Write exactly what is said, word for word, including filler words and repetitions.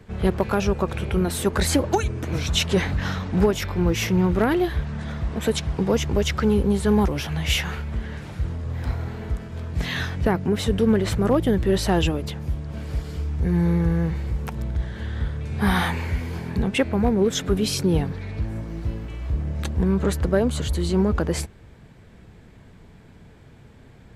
Я покажу, как тут у нас все красиво. Ой, божечки. Бочку мы еще не убрали. Кстати, боч, бочка не, не заморожена еще. Так, мы все думали смородину пересаживать. М-м- а- вообще, по-моему, лучше по весне. Мы просто боимся, что зимой, когда...